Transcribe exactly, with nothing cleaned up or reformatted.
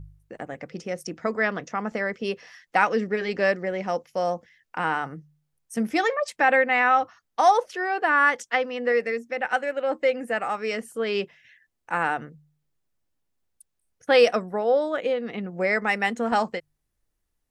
like a P T S D program, like trauma therapy. That was really good, really helpful. Um, so I'm feeling much better now. All through that, I mean, there, there's been other little things that obviously um, play a role in, in where my mental health is.